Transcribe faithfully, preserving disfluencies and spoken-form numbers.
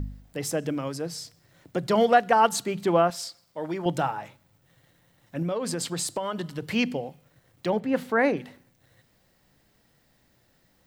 they said to Moses, "but don't let God speak to us, or we will die." And Moses responded to the people, "Don't be afraid.